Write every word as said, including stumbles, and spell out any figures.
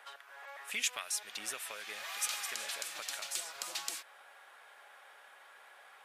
Viel Spaß mit dieser Folge des Aus dem F F Podcasts.